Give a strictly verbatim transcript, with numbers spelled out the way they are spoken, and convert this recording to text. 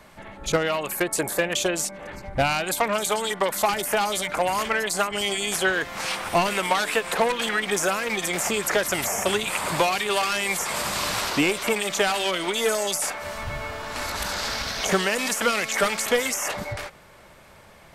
Show you all the fits and finishes. Uh, this one has only about five thousand kilometers. Not many of these are on the market. Totally redesigned. As you can see, it's got some sleek body lines. The eighteen inch alloy wheels. Tremendous amount of trunk space.